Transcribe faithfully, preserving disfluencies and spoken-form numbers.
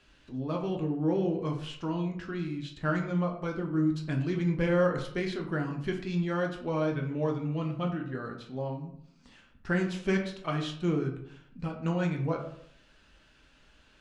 leveled a row of strong trees, tearing them up by the roots and leaving bare a space of ground fifteen yards wide and more than one hundred yards long. Transfixed I stood, not knowing in what